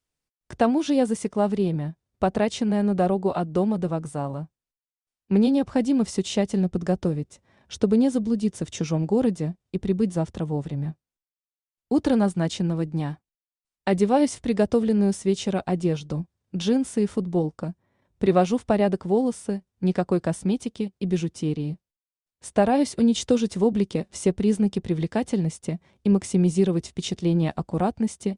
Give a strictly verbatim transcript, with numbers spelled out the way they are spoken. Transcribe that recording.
К тому же я засекла время, потраченное на дорогу от дома до вокзала. Мне необходимо все тщательно подготовить, чтобы не заблудиться в чужом городе и прибыть завтра вовремя. Утро назначенного дня. Одеваюсь в приготовленную с вечера одежду, джинсы и футболка, привожу в порядок волосы, никакой косметики и бижутерии. Стараюсь уничтожить в облике все признаки привлекательности и максимизировать впечатление аккуратности